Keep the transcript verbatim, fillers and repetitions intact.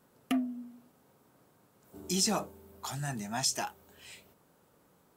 以上、こんなん出ました。